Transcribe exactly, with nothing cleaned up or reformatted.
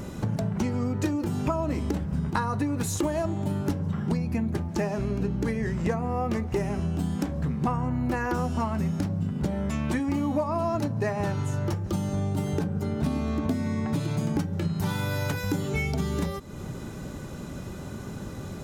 You do the pony, I'll do the swim. We can pretend that we're young again. Come on now, honey, do you wanna dance?